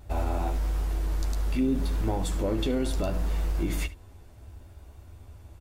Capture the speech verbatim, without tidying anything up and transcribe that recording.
uh, good mouse pointers, but if